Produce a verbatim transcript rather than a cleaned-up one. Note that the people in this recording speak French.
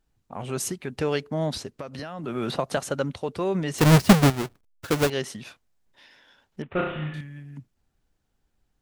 Alors je sais que théoriquement, c'est pas bien de sortir sa dame trop tôt, mais c'est mon style de jeu. Très agressif. Et toi, tu...